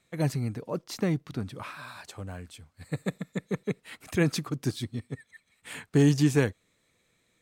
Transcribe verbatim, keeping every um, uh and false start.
빨간색인데 어찌나 이쁘던지. 아, 전 알죠. 트렌치코트 중에 베이지색